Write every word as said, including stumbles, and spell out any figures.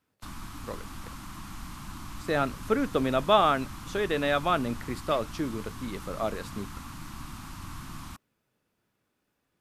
Han, förutom mina barn så är det när jag vann en kristall tjugohundratio för Arja Snickare.